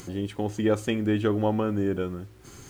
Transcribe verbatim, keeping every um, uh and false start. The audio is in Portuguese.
a gente conseguir acender de alguma maneira, né?